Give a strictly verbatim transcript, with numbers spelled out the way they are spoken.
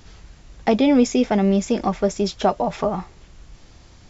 I didn't receive an amazing overseas job offer